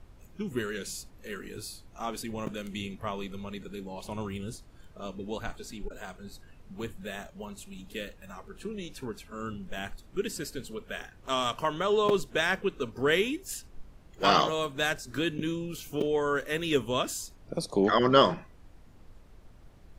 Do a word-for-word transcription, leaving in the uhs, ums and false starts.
through various areas. Obviously, one of them being probably the money that they lost on arenas, uh, but we'll have to see what happens with that once we get an opportunity to return back to good assistance with that. Uh, Carmelo's back with the braids. Wow. I don't know if that's good news for any of us. That's cool. I don't know.